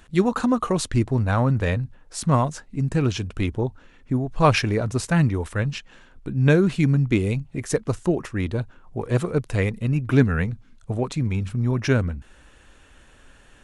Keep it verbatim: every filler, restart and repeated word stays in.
You will come across people now and then, smart, intelligent people, who will partially understand your French, but no human being, except the thought reader, will ever obtain any glimmering of what you mean from your German.